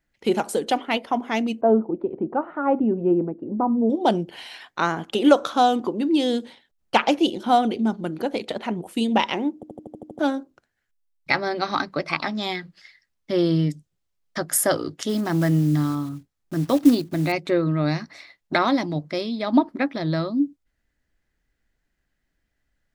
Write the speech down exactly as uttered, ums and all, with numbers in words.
Thì thật sự trong hai không hai tư của chị thì có hai điều gì mà chị mong muốn mình à, kỷ luật hơn, cũng giống như cải thiện hơn để mà mình có thể trở thành một phiên bản hơn? Cảm ơn câu hỏi của Thảo nha. Thì thật sự khi mà mình uh, mình tốt nghiệp, mình ra trường rồi á, đó là một cái dấu mốc rất là lớn